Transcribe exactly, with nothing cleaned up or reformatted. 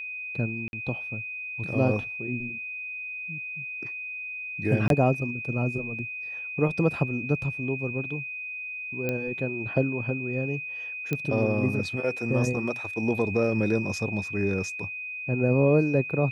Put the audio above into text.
كان تحفة. وطلعت اه فوقيه. كان جامد. حاجة عظمة العظمة دي. ورحت متحف متحف اللوفر برضو، وكان حلو حلو يعني. وشفت اه، انا الموناليزا. سمعت ان اصلا يعني متحف اللوفر ده مليان اثار مصرية يا اسطى. انا بقول لك رحت